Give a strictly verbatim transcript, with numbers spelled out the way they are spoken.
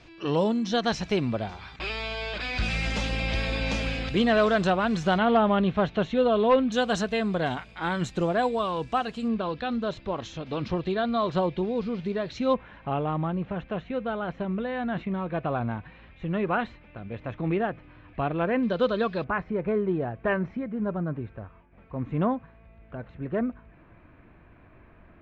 l'onze de setembre. Vine a veure'ns abans d'anar a la manifestació de l'onze de setembre. Ens trobareu al pàrquing del Camp d'Esports, d'on sortiran els autobusos direcció a la manifestació de l'Assemblea Nacional Catalana. Si no hi vas, també estàs convidat. Parlarem de tot allò que passi aquell dia, tant si ets independentista com si no, t'expliquem